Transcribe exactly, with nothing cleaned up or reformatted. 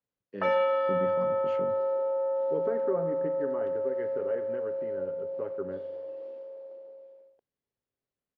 It will be fun for sure. Well, thanks for letting me pick your mind, because like I said, I've never seen a, a soccer match